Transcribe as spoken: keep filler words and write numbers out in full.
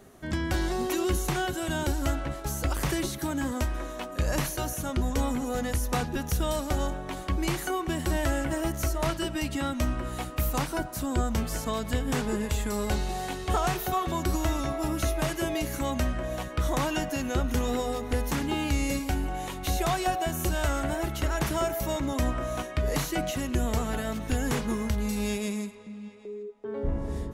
دوست ندارم سختش کنم احساسمو نسبت به تو، میخوام بهت ساده بگم فقط تو هم ساده بشو. حرفامو گوش بده، میخوام حال دلم رو بدونی. شاید اثر کرد حرفامو بشه کنارم بمونی.